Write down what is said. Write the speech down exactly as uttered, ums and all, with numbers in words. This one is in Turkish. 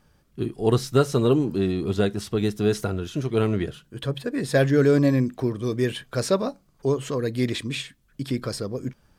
Orası da sanırım e, özellikle spagetti westernler için çok önemli bir yer. E, tabii tabii. Sergio Leone'nin kurduğu bir kasaba. O sonra gelişmiş iki kasaba, üç